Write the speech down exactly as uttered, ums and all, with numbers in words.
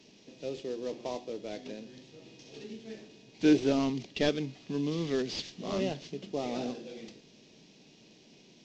Those were real popular back then. Does um, cabin remove or is, um, oh yeah, it's well.